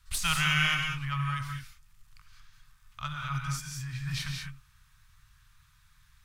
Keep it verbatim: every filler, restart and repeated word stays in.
in real life. And uh, this is, this should